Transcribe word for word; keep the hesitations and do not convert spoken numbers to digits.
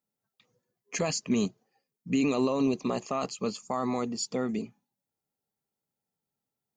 Trust me, being alone with my thoughts was far more disturbing.